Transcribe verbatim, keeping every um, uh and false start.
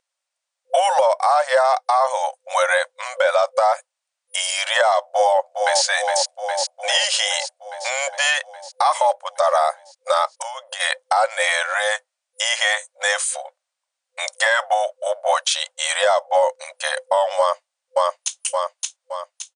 ụlọ ahịa ahụ nwere mbelata iri abụọ pasenti n'ihi ndị ahọpụtara na oge a na-ere ihe n'efu nke bụ ụbọchị iri abụọ nke ọnwa